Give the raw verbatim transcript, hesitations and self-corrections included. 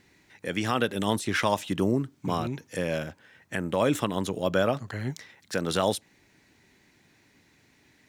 Wir haben das in ons Geschäft getan, mit mhm. äh, einem Teil von unseren Arbeitern. Okay. Ich sage selbst,